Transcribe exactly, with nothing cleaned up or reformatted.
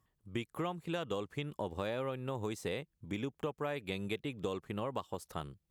Vikramshila dolphin অভয়াৰণ্য হৈছে বিলুপ্তপ্ৰায় গেংগেটিক ডলফিনৰ বাসস্থান।